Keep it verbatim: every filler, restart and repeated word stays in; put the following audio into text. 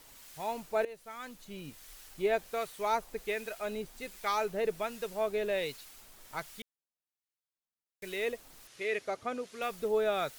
हम परेशान छी किएक तऽ स्वास्थ्य केन्द्र अनिश्चित काल धरि बन्द भऽ गेल अछि आ की लेल फेर कखन उपलब्ध होयत।